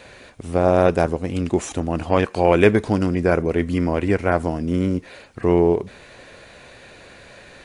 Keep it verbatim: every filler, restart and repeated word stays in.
و در واقع این گفتمان‌های غالب کنونی درباره بیماری روانی رو